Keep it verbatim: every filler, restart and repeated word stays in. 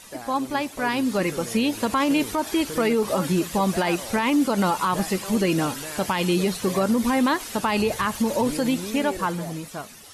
पम्पलाई prime गरेपछि तपाईले प्रत्येक प्रयोग अघि पम्पलाई प्राइम गर्न आवश्यक हुँदैन। तपाईले यस्तो गर्नुभएमा तपाईले आफ्नो औषधि खेर फाल्नुहुनेछ।